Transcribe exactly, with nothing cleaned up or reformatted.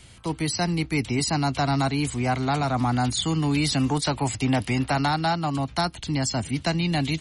To ampiasan'ny P D S an'Antananarivo Iarlala Ramanantsoa noho izy ny rotsaka vidiana be ny tanàna nanao tatitry ny asa vitany nandritra